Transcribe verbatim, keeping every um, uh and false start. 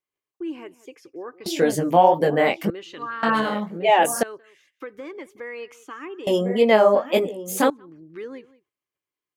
We had six orchestras involved in that commission. Wow. Yeah. So for them, it's very exciting. You know, and some really